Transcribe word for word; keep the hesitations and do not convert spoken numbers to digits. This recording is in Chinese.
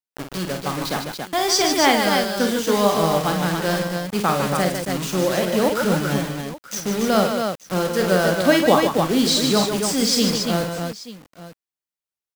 地的方向。但是现在呢，就是说呃，环团跟立法委员在在说，哎，有可能除了呃这个推广鼓励使用一次性呃。